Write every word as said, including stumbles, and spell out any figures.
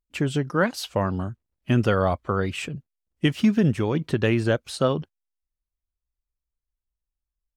features a grass farmer and their operation. If you've enjoyed today's episode,